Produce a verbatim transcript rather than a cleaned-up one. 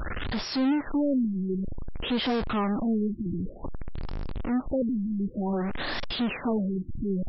As soon as he obeyed, he shall come and live with us. Instead of before, he shall live here.